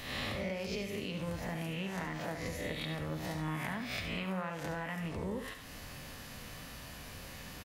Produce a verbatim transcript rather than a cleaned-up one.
దయచేసి ఈ రూల్స్ అనేవి మనం ప్రాసెస్ చేసిన రూల్స్ అనమాట. మేము వాళ్ళ ద్వారా మీకు